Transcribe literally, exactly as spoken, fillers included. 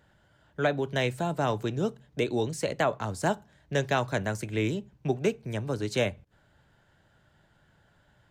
Loại bột này pha vào với nước để uống sẽ tạo ảo giác, nâng cao khả năng sinh lý, mục đích nhắm vào giới trẻ.